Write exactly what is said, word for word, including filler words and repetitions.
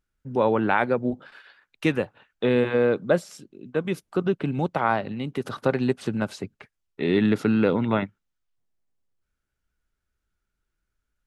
او اللي عجبه كده. آه، بس ده بيفقدك المتعة ان انت تختاري اللبس بنفسك، آه، اللي في الاونلاين.